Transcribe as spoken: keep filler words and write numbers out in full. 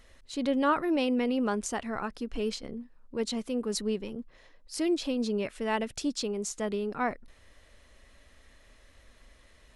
She did not remain many months at her occupation, which I think was weaving, soon changing it for that of teaching and studying art.